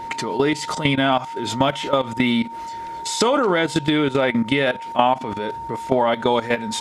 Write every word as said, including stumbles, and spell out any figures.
to at least clean off as much of the soda residue as I can get off of it before I go ahead and